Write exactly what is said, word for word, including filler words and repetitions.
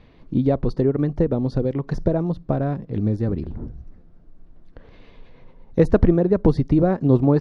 y ya posteriormente vamos a ver lo que esperamos para el mes de abril. Esta primera diapositiva nos muestra